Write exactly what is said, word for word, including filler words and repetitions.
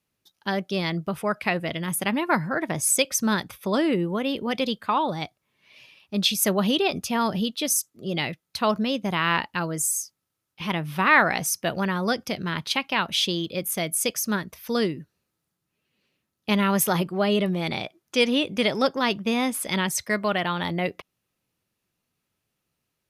again before COVID. And I said, I've never heard of a six month flu. What, do you, what did he call it? And she said, well, he didn't tell, he just, you know, told me that I, I was, had a virus. But when I looked at my checkout sheet, it said six month flu. And I was like, wait a minute, did he, did it look like this? And I scribbled it on a notepad.